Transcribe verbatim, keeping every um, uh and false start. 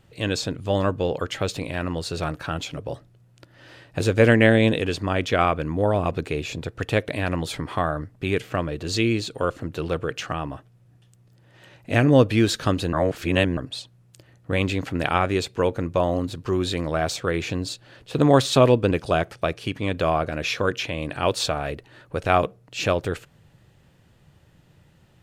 innocent, vulnerable, or trusting animals is unconscionable. As a veterinarian, it is my job and moral obligation to protect animals from harm, be it from a disease or from deliberate trauma. Animal abuse comes in all forms, ranging from the obvious broken bones, bruising, lacerations, to the more subtle but neglect, like keeping a dog on a short chain outside without shelter.